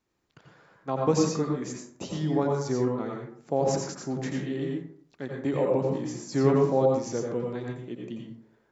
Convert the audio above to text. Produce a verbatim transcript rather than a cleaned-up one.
number sequence is T one zero nine four six two three A and date of birth is zero four December nineteen eighty